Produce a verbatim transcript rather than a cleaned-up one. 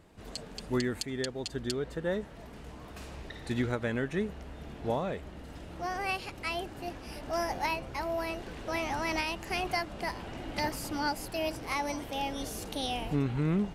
Were your feet able to do it today? Did you have energy? Why? Well, I, I well, when, when, when I climbed up the, the small stairs, I was very scared. Mm-hmm.